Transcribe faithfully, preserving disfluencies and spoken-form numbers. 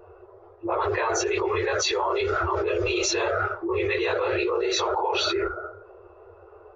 La mancanza di comunicazioni non permise un immediato arrivo dei soccorsi.